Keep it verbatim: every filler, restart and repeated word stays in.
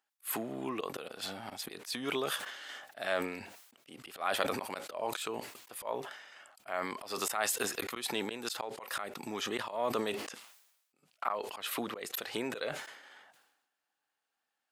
faul oder es wird säuerlich. Ähm, bei, bei Fleisch wäre das nach einem Tag schon der Fall. Ähm, also das heisst, eine gewisse Mindesthaltbarkeit musst du wie haben, damit auch kannst Food Waste verhindern.